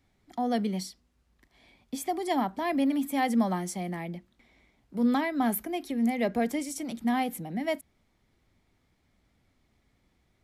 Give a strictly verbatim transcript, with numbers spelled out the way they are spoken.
Olabilir. İşte bu cevaplar benim ihtiyacım olan şeylerdi. Bunlar Musk'ın ekibini röportaj için ikna etmemi ve